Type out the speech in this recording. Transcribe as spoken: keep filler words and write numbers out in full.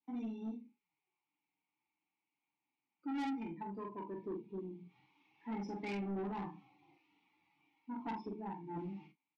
ท่านี้ก็นั่งเห็นทำตัวปกติดีใครจะไปรู้ล่ะว่าความคิดแบบนั้น